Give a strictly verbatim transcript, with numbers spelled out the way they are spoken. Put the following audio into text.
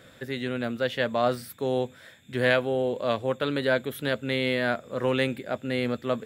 थी जिन्होंने हमजा शहबाज को जो है वो होटल में जाके उसने अपनी रोलिंग अपनी मतलब